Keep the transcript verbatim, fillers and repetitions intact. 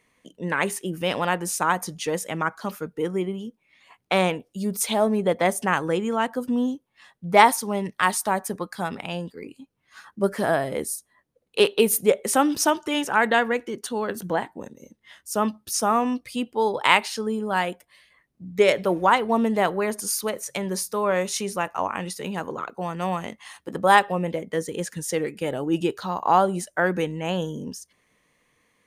nice event, when I decide to dress in my comfortability, and you tell me that that's not ladylike of me, that's when I start to become angry, because it, it's the, some some things are directed towards Black women. Some some people actually like the the white woman that wears the sweats in the store. She's like, oh, I understand you have a lot going on, but the Black woman that does it is considered ghetto. We get called all these urban names.